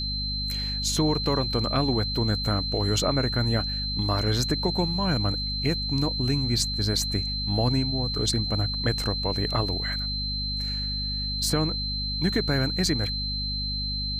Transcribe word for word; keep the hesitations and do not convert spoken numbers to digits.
Suur-Toronton alue tunnetaan Pohjois-Amerikan ja mahdollisesti koko maailman etnolingvistisesti monimuotoisimpana metropolialueena. Se on nykypäivän esimerkki